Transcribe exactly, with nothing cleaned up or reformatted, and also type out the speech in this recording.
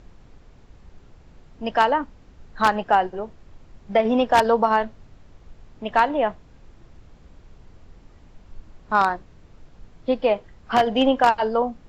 निकाला? हाँ निकाल लो। दही निकालो बाहर। निकाल लिया? हाँ ठीक है। हल्दी निकाल लो।